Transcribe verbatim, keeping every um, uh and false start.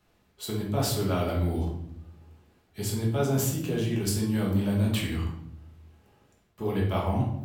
Ce n'est pas cela l'amour, et ce n'est pas ainsi qu'agit le Seigneur ni la nature. Pour les parents,